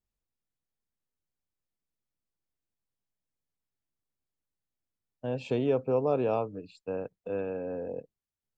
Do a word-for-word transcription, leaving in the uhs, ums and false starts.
E, şeyi yapıyorlar ya abi işte e,